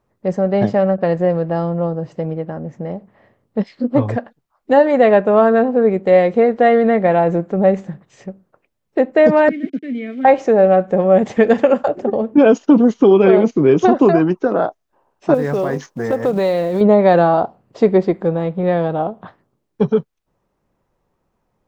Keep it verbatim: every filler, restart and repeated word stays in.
で、その電はい。車の中で全部ダウンロードして見てたんですね。なんあ、か、涙が止まらなさすぎて、携帯見ながらずっと泣いてたんですよ。絶対周りの人にやばい人だなって思われてるだろうなと思って。いや、それそうなりそう。ますね。外で見たら、あそうれやばいっすそう。外ね。で見ながら、チクチク泣きながら、